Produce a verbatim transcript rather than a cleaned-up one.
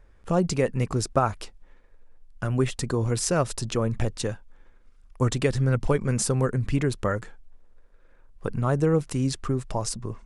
tried to get Nicholas back and wished to go herself to join Petya, or to get him an appointment somewhere in Petersburg. But neither of these proved possible.